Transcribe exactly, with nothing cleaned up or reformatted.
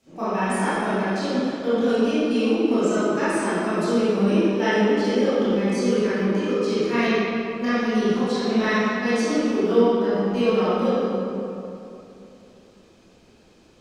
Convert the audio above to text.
Quảng bá sản phẩm đặc trưng, đồng thời nghiên cứu, mở rộng các sản phẩm du lịch mới là những chiến lược được ngành du lịch Hà Nội tích cực triển khai. Năm hai nghìn không trăm hai mươi ba, ngành du lịch thủ đô đặt mục tiêu đón được